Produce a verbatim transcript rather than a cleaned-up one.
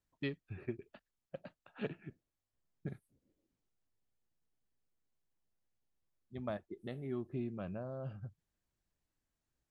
tiếp. Nhưng mà chị đáng yêu khi mà nó